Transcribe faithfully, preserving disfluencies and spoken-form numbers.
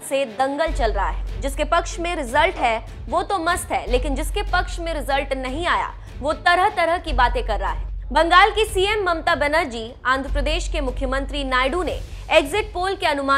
से दंगल चल रहा है। जिसके पक्ष में रिजल्ट है वो तो मस्त है, लेकिन जिसके पक्ष में रिजल्ट नहीं आया वो तरह तरह की बातें कर रहा है। बंगाल की सीएम ममता बनर्जी, आंध्र प्रदेश के मुख्यमंत्री नायडू ने एग्जिट पोल के अनुमान